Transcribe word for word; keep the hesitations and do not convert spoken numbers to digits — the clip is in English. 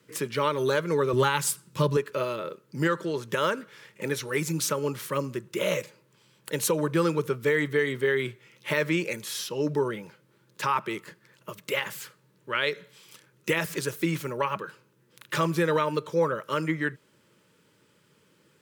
to John eleven, where the last public uh, miracle is done, and it's raising someone from the dead. And so we're dealing with a very, very, very heavy and sobering topic of death, right? Death is a thief and a robber. Comes in around the corner, under your